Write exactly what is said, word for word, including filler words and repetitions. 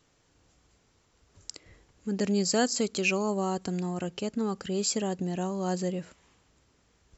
модернизация тяжелого атомного ракетного крейсера адмирал лазарев